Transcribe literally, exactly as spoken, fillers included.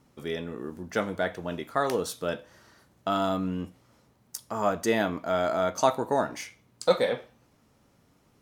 movie, and we're jumping back to Wendy Carlos, but, um, oh, damn, uh, uh, Clockwork Orange. Okay.